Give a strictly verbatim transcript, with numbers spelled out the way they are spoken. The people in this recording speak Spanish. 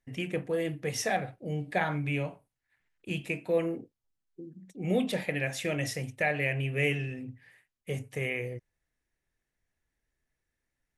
sentir que puede empezar un cambio y que con muchas generaciones se instale a nivel este,